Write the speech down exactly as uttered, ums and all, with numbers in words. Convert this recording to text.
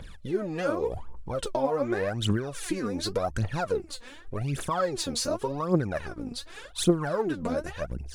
You know what are a man's real feelings about the heavens when he finds himself alone in the heavens, surrounded by the heavens.